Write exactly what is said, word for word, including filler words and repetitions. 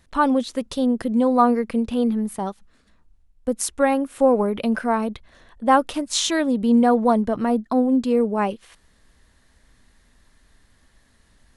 upon which the king could no longer contain himself, but sprang forward and cried, "Thou canst surely be no one but my own dear wife."